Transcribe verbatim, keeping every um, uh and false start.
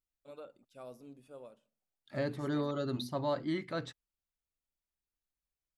Sonra da Kazım Büfe var. Evet, oraya Yeşilçam'da. uğradım. Sabah ilk